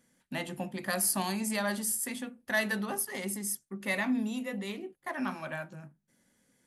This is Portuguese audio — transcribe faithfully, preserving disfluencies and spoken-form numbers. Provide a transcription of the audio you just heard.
né, de complicações, e ela disse que se sentiu traída duas vezes, porque era amiga dele, porque era namorada.